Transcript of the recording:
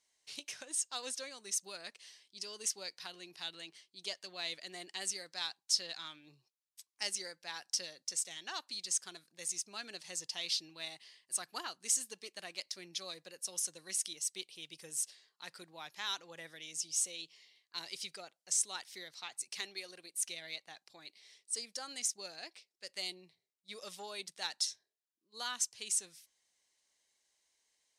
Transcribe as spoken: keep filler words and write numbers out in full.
because I was doing all this work. You do all this work, paddling, paddling, you get the wave, and then as you're about to, um, as you're about to, to stand up, you just kind of, there's this moment of hesitation where it's like, wow, this is the bit that I get to enjoy, but it's also the riskiest bit here because I could wipe out or whatever it is you see. Uh, if you've got a slight fear of heights, it can be a little bit scary at that point. So you've done this work, but then you avoid that last piece of